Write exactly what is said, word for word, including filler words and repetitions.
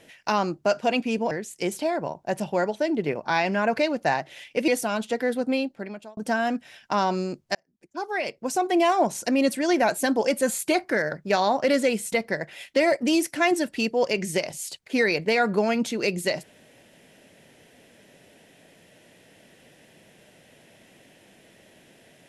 Um, but putting people is terrible. That's a horrible thing to do. I am not okay with that. If you Assange stickers with me pretty much all the time, um, cover it with something else. I mean, it's really that simple. It's a sticker, y'all. It is a sticker. There, these kinds of people exist, period. They are going to exist.